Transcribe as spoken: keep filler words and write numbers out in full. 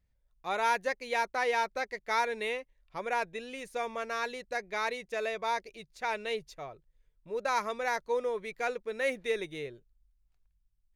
अराजक यातायातक कारणेँ हमरा दिल्लीसँ मनाली तक गाड़ी चलयबाक इच्छा नहि छल, मुदा हमरा कोनो विकल्प नहि देल गेल।